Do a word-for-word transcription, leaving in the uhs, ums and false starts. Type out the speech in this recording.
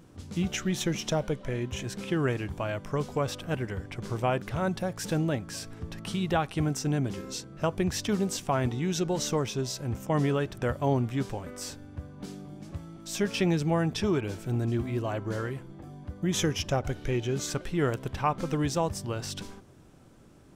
Each research topic page is curated by a ProQuest editor to provide context and links to key documents and images, helping students find usable sources and formulate their own viewpoints. Searching is more intuitive in the new eLibrary. Research topic pages appear at the top of the results list